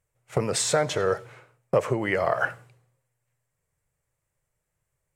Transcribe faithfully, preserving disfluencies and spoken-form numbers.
from the center of who we are.